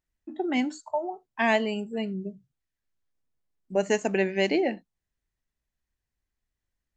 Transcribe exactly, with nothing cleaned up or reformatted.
Muito menos com aliens ainda. Você sobreviveria?